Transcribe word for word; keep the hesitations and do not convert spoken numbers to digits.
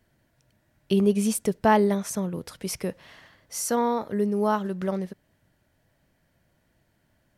et n'existent pas l'un sans l'autre, puisque sans le noir, le blanc ne peut